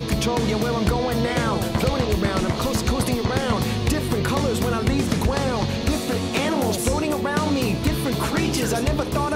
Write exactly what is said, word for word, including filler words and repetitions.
Control, yeah, where I'm going now. Floating around, I'm coast coasting around. Different colors when I leave the ground. Different animals floating around me. Different creatures I never thought